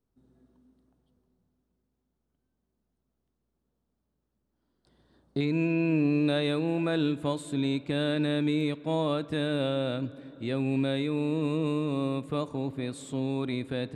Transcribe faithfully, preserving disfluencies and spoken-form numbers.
إن يوم الفصل كان ميقاتا يوم ينفخ في الصور فتنادى